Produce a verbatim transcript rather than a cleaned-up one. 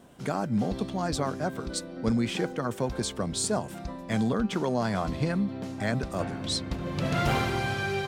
God multiplies our efforts when we shift our focus from self and learn to rely on Him and others.